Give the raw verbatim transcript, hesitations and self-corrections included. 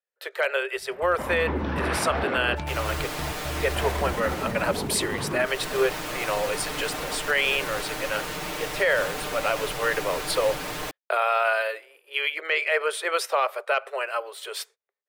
to kind of, is it worth it? Is it something that, you know, I could get to a point where I'm going to have some serious damage to it? You know, is it just a strain, or is it going to be a tear? Is what I was worried about. So, uh, you you make it was it was tough at that point. I was just